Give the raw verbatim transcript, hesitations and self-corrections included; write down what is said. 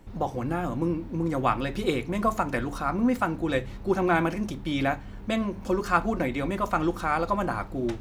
บอกหัวหน้าเหรอมึงมึงอย่าหวังเลยพี่เอกแม่งก็ฟังแต่ลูกค้ามึงไม่ฟังกูเลยกูทำงานมาตั้งกี่ปีแล้วแม่งพอลูกค้าพูดหน่อยเดียวแม่งก็ฟังลูกค้าแล้วก็มาด่ากู